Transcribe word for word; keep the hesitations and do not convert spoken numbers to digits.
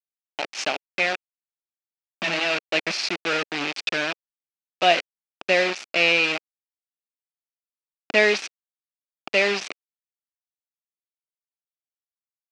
like self-care. And I know it's like a super overused term, but there's a there's there's